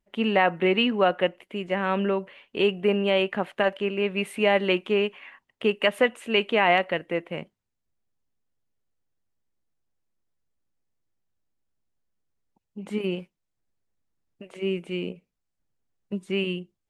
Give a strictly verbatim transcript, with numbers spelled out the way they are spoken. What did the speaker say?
की लाइब्रेरी हुआ करती थी, जहां हम लोग एक दिन या एक हफ्ता के लिए वीसीआर लेके के कैसेट्स लेके आया करते थे। जी जी जी जी।